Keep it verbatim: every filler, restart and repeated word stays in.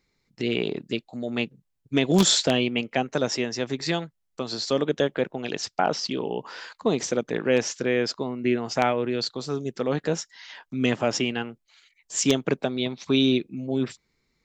de, de cómo me, me gusta y me encanta la ciencia ficción. Entonces, todo lo que tenga que ver con el espacio, con extraterrestres, con dinosaurios, cosas mitológicas, me fascinan. Siempre también fui muy